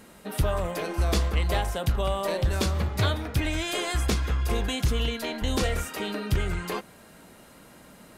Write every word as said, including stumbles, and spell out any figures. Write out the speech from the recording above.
phone. And I suppose I'm pleased to be chilling in the West Indies.